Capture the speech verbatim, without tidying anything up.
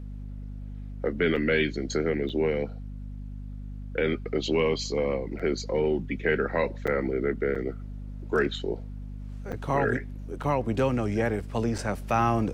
have been amazing to him as well. And as well as um, his old Decatur Hawk family, they've been graceful. Uh, Carl, we, Carl, we don't know yet if police have found